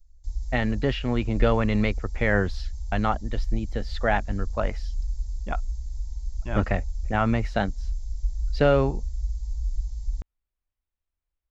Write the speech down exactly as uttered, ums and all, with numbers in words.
And additionally, you can go in and make repairs and not just need to scrap and replace. Yeah. Yeah. Okay. Now it makes sense. So